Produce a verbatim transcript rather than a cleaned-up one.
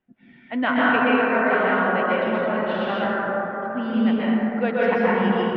enough. Get your work done so that you have a sharp, clean, good technique.